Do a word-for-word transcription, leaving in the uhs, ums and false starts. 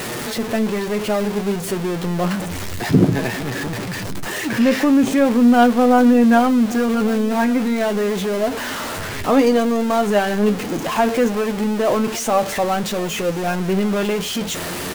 Gerçekten gerizekalı gibi hissediyordum bazen. Ne konuşuyor bunlar falan diye, ne anlatıyorlar, hangi dünyada yaşıyorlar. Ama inanılmaz yani, hani herkes böyle günde on iki saat falan çalışıyordu yani, benim böyle hiç